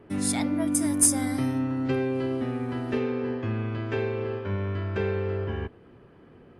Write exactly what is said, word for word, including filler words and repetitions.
ฉันรักเธอจัง